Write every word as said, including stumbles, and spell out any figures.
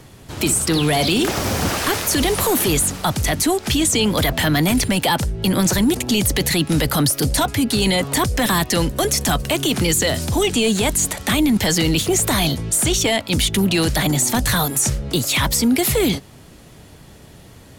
Bist du ready? Ab zu den Profis. Ob Tattoo, Piercing oder Permanent-Make-up. In unseren Mitgliedsbetrieben bekommst du Top-Hygiene, Top-Beratung und Top-Ergebnisse. Hol dir jetzt deinen persönlichen Style. Sicher im Studio deines Vertrauens. Ich hab's im Gefühl.